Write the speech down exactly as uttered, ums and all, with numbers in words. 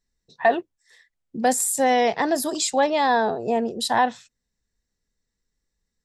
حلو. بس آه، انا ذوقي شويه، يعني مش عارف.